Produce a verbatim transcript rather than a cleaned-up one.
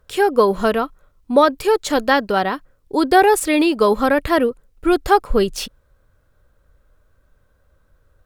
ମୁଖ୍ୟ ଗହ୍ୱର ମଧ୍ୟଚ୍ଛଦା ଦ୍ୱାରା ଉଦର ଶ୍ରେଣୀ ଗହ୍ୱରଠାରୁ ପୃଥକ୍ ହୋଇଛି ।